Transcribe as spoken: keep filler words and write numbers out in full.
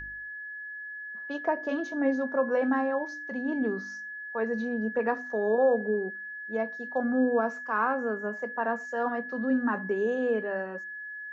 fica quente, mas o problema é os trilhos, coisa de, de pegar fogo. E aqui, como as casas, a separação é tudo em madeiras,